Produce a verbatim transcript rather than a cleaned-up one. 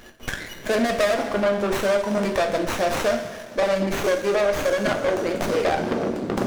Forma part com a impulsor de comunitat en xarxa de la iniciativa Barcelona Open Data.